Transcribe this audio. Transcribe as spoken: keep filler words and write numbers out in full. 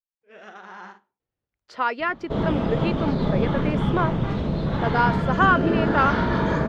छायाचित्रं गृहीतुं प्रयतते स्म तदा सः अभिनेता